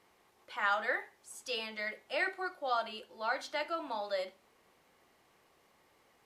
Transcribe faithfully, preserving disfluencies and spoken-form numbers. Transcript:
powder, standard, airport quality, large deco molded,